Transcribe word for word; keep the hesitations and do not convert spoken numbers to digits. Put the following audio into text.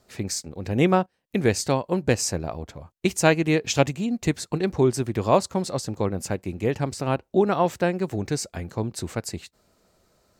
Pfingsten, Unternehmer, Investor und Bestseller-Autor. Ich zeige dir Strategien, Tipps und Impulse, wie du rauskommst aus dem goldenen Zeit gegen Geld Hamsterrad, ohne auf dein gewohntes Einkommen zu verzichten.